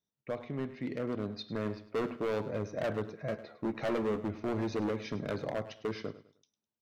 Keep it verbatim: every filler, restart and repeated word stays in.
Documentary evidence names Bertwald as abbot at Reculver before his election as archbishop.